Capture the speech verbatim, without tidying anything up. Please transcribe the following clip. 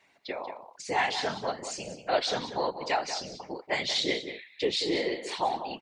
就虽然生活辛呃生活比较辛苦，但是就是从一